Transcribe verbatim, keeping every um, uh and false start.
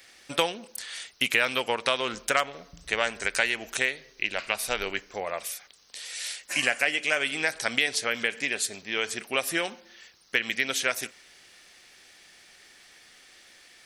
y quedando cortado el tramo que va entre calle Busquets y la plaza de Obispo Galarza. Y la calle Clavellinas también se va a invertir el sentido de circulación, permitiéndose la circulación